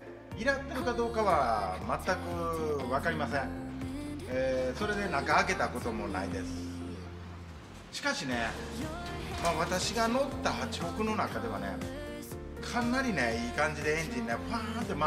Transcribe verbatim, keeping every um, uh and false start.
イラってるかどうかは全く分かりません。えー、それで中開けたこともないです。しかしね、まあ、私が乗ったはちろくの中ではね、かなりねいい感じでエンジンねパーンって回